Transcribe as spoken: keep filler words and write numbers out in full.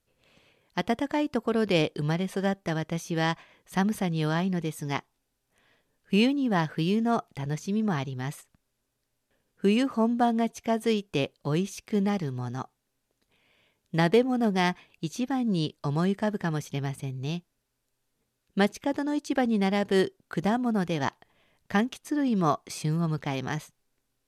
暖かいところで生まれ育った私は寒さに弱いのですが、冬には冬の楽しみもあります。冬本番が近づいておいしくなるもの。鍋物が一番に思い浮かぶかもしれませんね。街角の市場に並ぶ果物では、柑橘類も旬を迎えます。